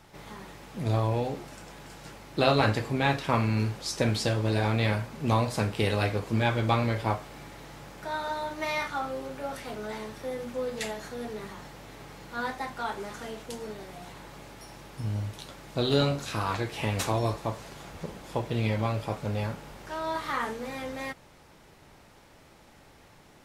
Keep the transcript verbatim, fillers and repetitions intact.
แล้วแล้วหลังจากคุณแม่ทำสเต็มเซลล์ไปแล้วเนี่ยน้องสังเกตอะไรกับคุณแม่ไปบ้างไหมครับก็แม่เขาดูแข็งแรงขึ้นพูดเยอะขึ้นนะคะเพราะแต่ก่อนไม่ค่อยพูดเลยอืมแล้วเรื่องขากับแขนเขาอะครับเขาเป็นยังไงบ้างครับตอนนี้ก็ถามแม่แม่